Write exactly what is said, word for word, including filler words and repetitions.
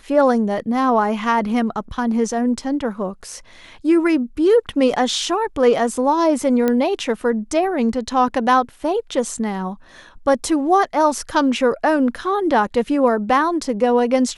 feeling that now I had him upon his own tenterhooks. You rebuked me as sharply as lies in your nature for daring to talk about fate just now. But to what else comes your own conduct if you are bound to go against